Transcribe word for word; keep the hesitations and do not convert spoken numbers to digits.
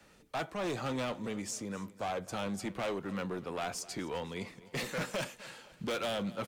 I probably hung out, maybe seen him five times. He probably would remember the last two only. Okay. But um, a